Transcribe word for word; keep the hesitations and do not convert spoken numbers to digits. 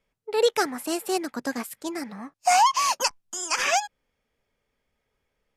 ルリカも先生のことが好きなの？え？な、なん